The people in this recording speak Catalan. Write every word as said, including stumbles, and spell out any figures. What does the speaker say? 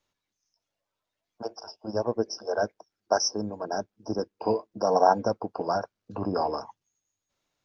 Mentre estudiava batxillerat va ser nomenat director de la Banda Popular d'Oriola.